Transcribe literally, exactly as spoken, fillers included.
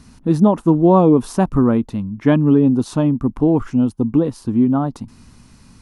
Is not the woe of separating generally in the same proportion as the bliss of uniting?